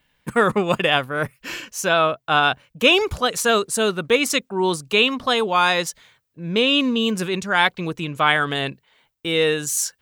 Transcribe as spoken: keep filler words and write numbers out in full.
or whatever. So uh, gameplay. So so the basic rules, gameplay wise, main means of interacting with the environment is